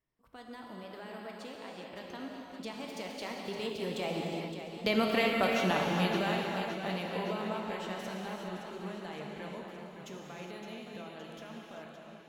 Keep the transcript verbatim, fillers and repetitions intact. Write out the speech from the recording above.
પદના ઉમેદવારો વચ્ચે આજે પ્રથમ જાહેર ચર્ચા ડિબેટ યોજાઈ. ડેમોક્રેટ પક્ષના ઉમેદવાર અને ઓબામા પ્રશાસનના ભૂતપૂર્વ નાયબ પ્રમુખ જો બાઇડને ડોનાલ્ડ ટ્રમ્પ પર